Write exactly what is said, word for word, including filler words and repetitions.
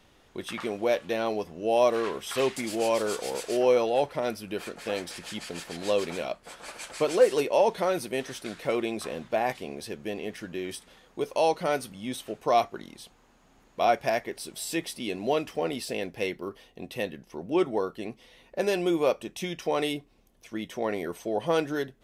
which you can wet down with water or soapy water or oil, all kinds of different things to keep them from loading up. But lately, all kinds of interesting coatings and backings have been introduced with all kinds of useful properties. Buy packets of sixty and one twenty sandpaper intended for woodworking, and then move up to two twenty, three twenty, or four hundred,